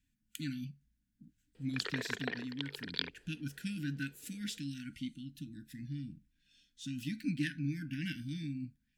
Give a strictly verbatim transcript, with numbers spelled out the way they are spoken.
you know, most places don't let you work from the beach. But with COVID, that forced a lot of people to work from home. So if you can get more done at home